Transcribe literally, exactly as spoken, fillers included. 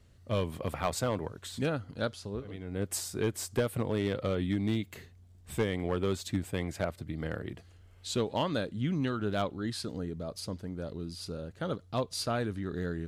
of of how sound works. Yeah, absolutely. I mean, and it's it's definitely a unique thing where those two things have to be married. So on that, you nerded out recently about something that was uh, kind of outside of your area